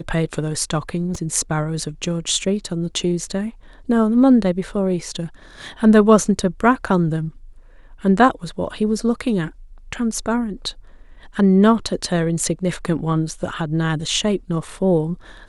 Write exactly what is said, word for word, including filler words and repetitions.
I paid for those stockings in Sparrows of George Street on the Tuesday, no, the Monday before Easter, and there wasn't a brack on them. And that was what he was looking at, transparent, and not at her insignificant ones that had neither shape nor form,